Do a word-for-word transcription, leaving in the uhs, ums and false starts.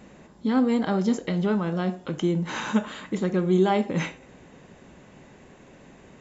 ya man I will just enjoy my life again it's like a relive eh